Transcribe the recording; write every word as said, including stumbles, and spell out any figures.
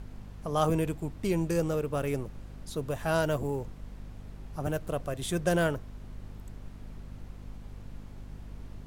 അള്ളാഹുവിനൊരു കുട്ടിയുണ്ട് എന്നവർ പറയുന്നു. സുബ്ഹാനഹു, അവനെത്ര പരിശുദ്ധനാണ്.